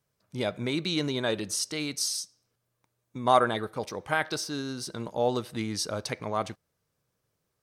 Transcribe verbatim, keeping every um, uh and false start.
Yeah, maybe in the United States, modern agricultural practices and all of these uh, technological